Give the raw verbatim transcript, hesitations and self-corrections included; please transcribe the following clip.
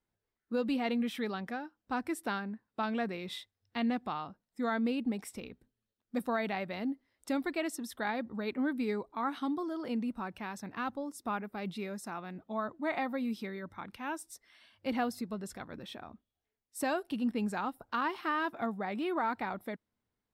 We'll be heading to Sri Lanka, Pakistan, Bangladesh, and Nepal through our Made mixtape. Before I dive in, don't forget to subscribe, rate, and review our humble little indie podcast on Apple, Spotify, JioSaavn, or wherever you hear your podcasts. It helps people discover the show. So, kicking things off, I have a reggae rock outfit.